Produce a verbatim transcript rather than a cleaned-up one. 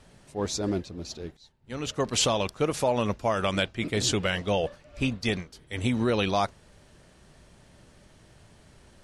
force them into mistakes. Jonas Korpisalo could have fallen apart on that P K Subban goal. He didn't, and he really locked